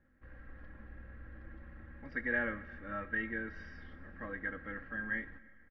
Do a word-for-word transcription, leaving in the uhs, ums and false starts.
Once I get out of uh, Vegas, I'll probably get a better frame rate.